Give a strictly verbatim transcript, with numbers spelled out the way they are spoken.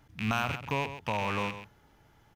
Marco Polo.